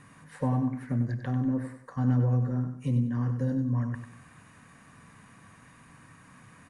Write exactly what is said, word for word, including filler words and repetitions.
formed from the town of Caughnawaga in northern Montana.